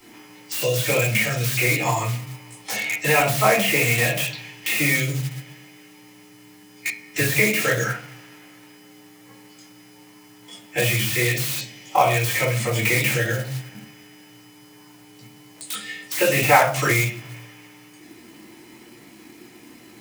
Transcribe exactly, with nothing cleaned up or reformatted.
So let's go ahead and turn this gate on. And now I'm side chaining it to this gate trigger. As you can see, it's audio is coming from the gate trigger. Set the attack pretty